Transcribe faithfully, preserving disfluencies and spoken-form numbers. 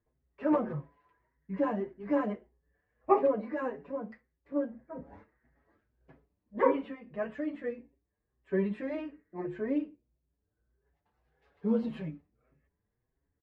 Come on, girl. You got it. You got it. Come on, you got it. Come on. Come on. Come on. Treat, treat. Got a treat, treat. Treaty treat. You want a treat? Who wants a treat?